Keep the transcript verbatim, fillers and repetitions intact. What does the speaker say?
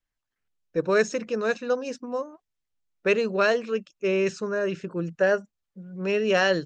Te puedo decir que no es lo mismo, pero igual requ- es una dificultad media alta.